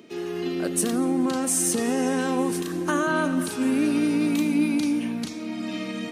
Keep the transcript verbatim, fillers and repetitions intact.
I tell myself I'm free.